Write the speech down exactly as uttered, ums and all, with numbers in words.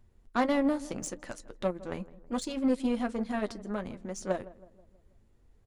"I know nothing," said Cuthbert doggedly, "not even if you have inherited the money of Miss Loach."